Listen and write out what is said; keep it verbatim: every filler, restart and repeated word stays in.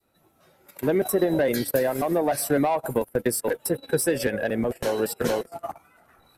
Limited in range, they are nonetheless remarkable for descriptive precision and emotional restraint.